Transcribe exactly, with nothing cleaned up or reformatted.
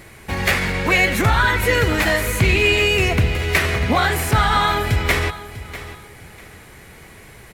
We're drawn to the sea. One song.